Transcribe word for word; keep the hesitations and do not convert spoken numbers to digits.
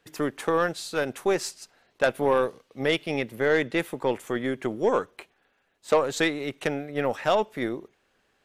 through turns and twists that were making it very difficult for you to work. So, so it can, you know, help you